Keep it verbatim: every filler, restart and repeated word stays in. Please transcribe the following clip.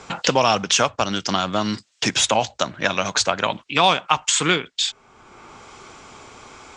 inte bara arbetsköparen utan även typ staten i allra högsta grad. Ja, absolut.